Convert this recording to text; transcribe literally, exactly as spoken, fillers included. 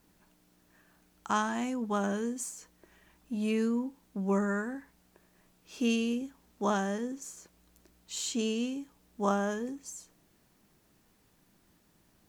I was, you were, he was, she was.